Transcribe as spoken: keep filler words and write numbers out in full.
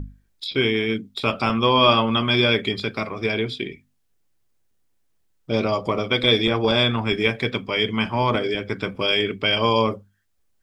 Sí, sacando a una media de quince carros diarios, sí. Pero acuérdate que hay días buenos, hay días que te puede ir mejor, hay días que te puede ir peor.